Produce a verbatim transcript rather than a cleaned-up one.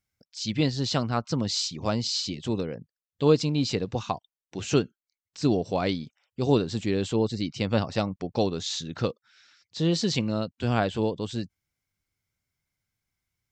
即便是像他这么喜欢写作的人，都会经历写得不好、不顺、自我怀疑，又或者是觉得说自己天分好像不够的时刻。这些事情呢，对他来说都是